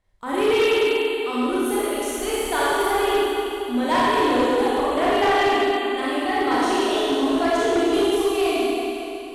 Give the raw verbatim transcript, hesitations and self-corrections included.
अरे अमृतसर एक्सप्रेस चालू झाली. मला ती लवकर पकडावी लागेल, नाहीतर माझी एक महत्त्वाची मीटिंग चुकेल.